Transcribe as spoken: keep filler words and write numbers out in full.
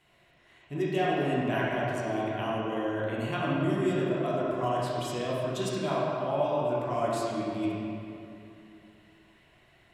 And they've dabbled in backpack design, outerwear, and have a myriad of other products for sale for just about all of the products you would need